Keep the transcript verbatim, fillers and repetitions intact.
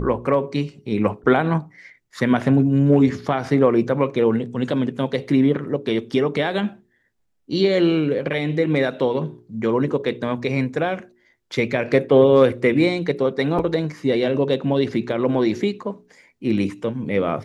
los croquis y los planos, se me hace muy, muy fácil ahorita porque uni- únicamente tengo que escribir lo que yo quiero que hagan y el render me da todo. Yo lo único que tengo que es entrar, checar que todo esté bien, que todo esté en orden. Si hay algo que modificar, lo modifico y listo, me va.